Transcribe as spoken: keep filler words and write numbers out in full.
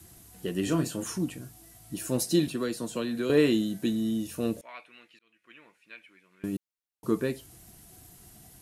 Il y a des gens, ils sont fous, tu vois. Ils font style, tu vois, ils sont sur l'île de Ré, et ils, ils font croire à tout le monde qu'ils ont du pognon, au final, tu vois, ils ont eu copec.